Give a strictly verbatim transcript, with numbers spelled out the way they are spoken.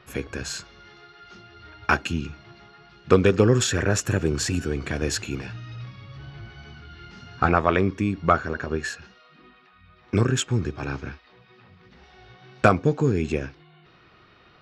perfectas. Aquí, donde el dolor se arrastra vencido en cada esquina. Ana Valenti baja la cabeza. No responde palabra. Tampoco ella